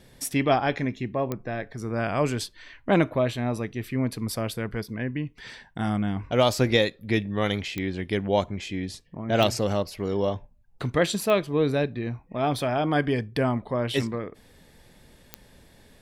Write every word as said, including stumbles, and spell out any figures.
But I couldn't keep up with that because of that. I was just random question. I was like, if you went to a massage therapist, maybe. I don't know. I'd also get good running shoes or good walking shoes. Walking that shoes. Also helps really well. Compression socks, what does that do? Well, I'm sorry, that might be a dumb question, it's, but